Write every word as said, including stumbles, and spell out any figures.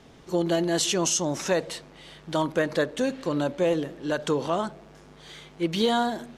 Les condamnations sont faites dans le Pentateuque, qu'on appelle la Torah. Eh bien,